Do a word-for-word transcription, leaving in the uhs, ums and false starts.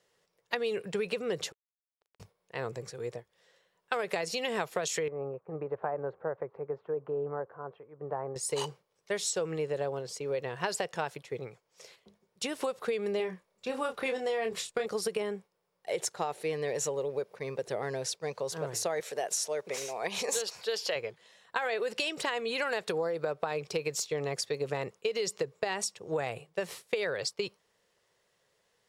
I mean, do we give them a choice? I don't think so either. All right, guys, you know how frustrating it can be to find those perfect tickets to a game or a concert you've been dying to see. There's so many that I want to see right now. How's that coffee treating you? Do you have whipped cream in there? Do you have whipped cream in there and sprinkles again? It's coffee and there is a little whipped cream, but there are no sprinkles. All but right. Sorry for that slurping noise. just, just checking. All right, with Game Time, you don't have to worry about buying tickets to your next big event. It is the best way, the fairest, the